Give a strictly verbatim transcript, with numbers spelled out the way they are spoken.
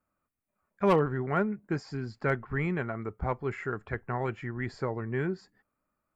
Hello everyone, this is Doug Green and I'm the publisher of Technology Reseller News.